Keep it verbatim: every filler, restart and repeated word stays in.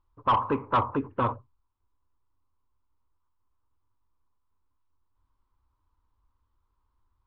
ตอกติ๊กตอกติ๊กตอก